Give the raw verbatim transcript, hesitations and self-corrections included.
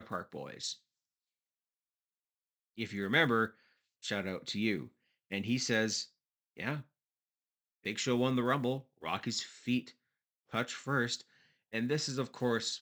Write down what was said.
Park Boys. If you remember, shout out to you. And he says, yeah, Big Show won the Rumble. Rocky's feet touch first. And this is, of course,